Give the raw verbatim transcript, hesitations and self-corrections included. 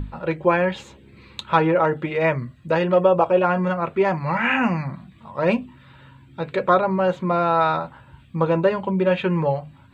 requires higher R P M. Dahil mababa, kailangan mo ng R P M. Okay? At para mas ma maganda yung kombinasyon mo,